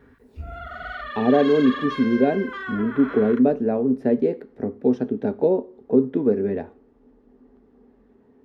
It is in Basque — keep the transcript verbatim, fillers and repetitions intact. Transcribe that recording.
Hara non ikusi dudan munduko hainbat laguntzailek proposatutako kontu berbera.